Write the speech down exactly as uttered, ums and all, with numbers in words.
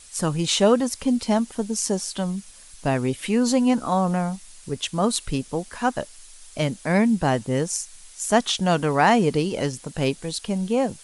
So he showed his contempt for the system by refusing an honor which most people covet, and earned by this such notoriety as the papers can give.